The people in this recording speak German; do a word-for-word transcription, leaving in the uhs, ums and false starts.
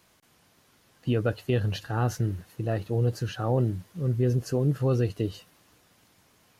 Wir überqueren Straßen, vielleicht ohne zu schauen, und wir sind zu unvorsichtig.